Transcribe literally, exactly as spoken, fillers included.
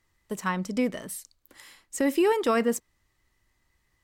the time to do this. So if you enjoy this